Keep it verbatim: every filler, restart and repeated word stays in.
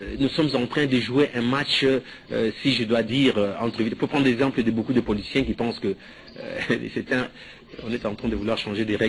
Nous sommes en train de jouer un match, euh, si je dois dire, entre... Il faut prendre l'exemple de beaucoup de politiciens qui pensent que euh, c'est un... on est en train de vouloir changer des règles.